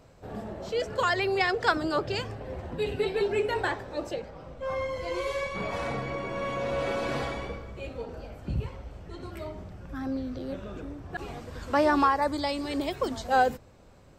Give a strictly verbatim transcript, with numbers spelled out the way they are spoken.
She's calling me. I'm coming, okay? We'll, we'll, we'll bring them back outside. I'm eating it. भाई हमारा भी line में है कुछ.